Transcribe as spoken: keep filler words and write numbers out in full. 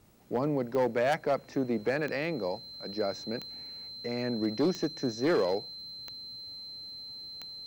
one would go back up to the Bennett angle adjustment and reduce it to zero